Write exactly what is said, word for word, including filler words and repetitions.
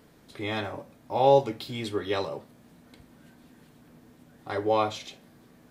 piano, all the keys were yellow. I washed